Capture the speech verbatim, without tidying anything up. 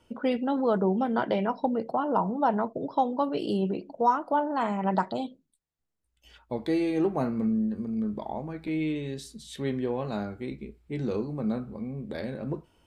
Cream nó vừa đủ mà nó để nó không bị quá lỏng và nó cũng không có bị bị quá quá là là đặc ấy. Còn cái lúc mà mình mình mình bỏ mấy cái stream vô á là cái cái, cái lửa của mình nó vẫn để ở mức